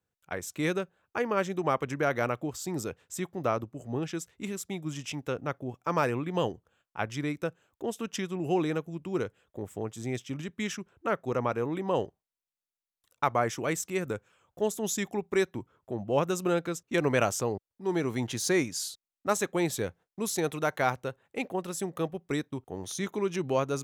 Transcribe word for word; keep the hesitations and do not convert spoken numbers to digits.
À esquerda, a imagem do mapa de B H na cor cinza, circundado por manchas e respingos de tinta na cor amarelo-limão. À direita, consta o título Rolê na Cultura, com fontes em estilo de picho na cor amarelo-limão. Abaixo à esquerda, consta um círculo preto, com bordas brancas e a numeração número vinte e seis. Na sequência, no centro da carta, encontra-se um campo preto com um círculo de bordas